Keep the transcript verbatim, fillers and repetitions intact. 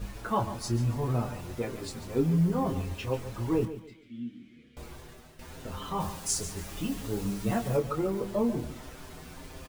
Cause in Horai there is no knowledge of great evil. The hearts of the people never grow old.